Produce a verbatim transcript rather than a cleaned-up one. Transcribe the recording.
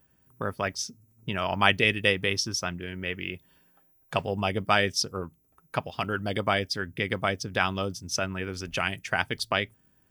where if like, you know, on my day-to-day basis, I'm doing maybe a couple of megabytes or a couple hundred megabytes or gigabytes of downloads, and suddenly there's a giant traffic spike.